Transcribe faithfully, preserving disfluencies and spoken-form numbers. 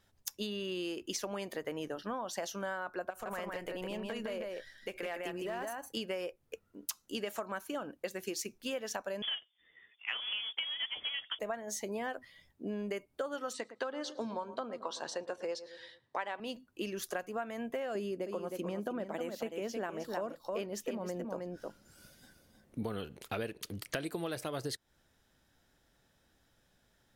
Y, y son muy entretenidos, ¿no? O sea, es una plataforma de entretenimiento y de, de creatividad y de, y de formación. Es decir, si quieres aprender, te van a enseñar de todos los sectores un montón de cosas. Entonces, para mí, ilustrativamente y de conocimiento, me parece que es la mejor en este momento. Bueno, a ver, tal y como la estabas describiendo,